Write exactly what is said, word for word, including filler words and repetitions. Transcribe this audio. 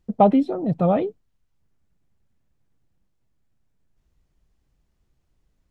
Pattinson estaba ahí.